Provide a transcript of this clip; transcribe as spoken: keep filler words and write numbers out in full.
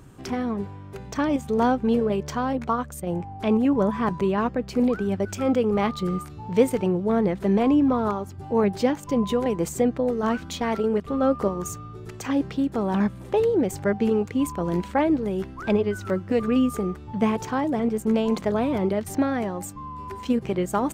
Town. Thais love Muay Thai boxing, and you will have the opportunity of attending matches, visiting one of the many malls, or just enjoy the simple life chatting with locals. Thai people are famous for being peaceful and friendly, and it is for good reason that Thailand is named the land of smiles. Phuket is also